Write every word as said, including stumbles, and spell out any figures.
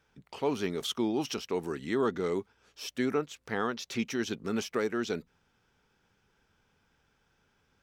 closing of schools just over a year ago, students, parents, teachers, administrators, and